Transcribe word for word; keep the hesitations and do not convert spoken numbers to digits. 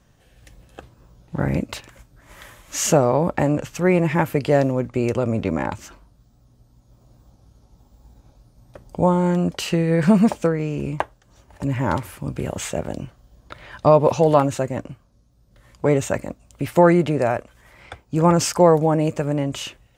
right? So, and three and a half again would be, let me do math. One, two, three and a half would be all seven. Oh, but hold on a second. Wait a second. Before you do that, you want to score one eighth of an inch